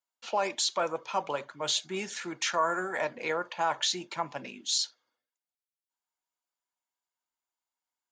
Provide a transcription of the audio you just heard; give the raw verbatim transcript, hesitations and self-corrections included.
Flights by the public must be through charter and air taxi companies.